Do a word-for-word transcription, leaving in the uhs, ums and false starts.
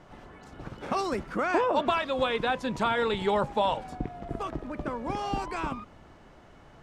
Holy crap! Oh, by the way, that's entirely your fault. Fucked with the wrong um.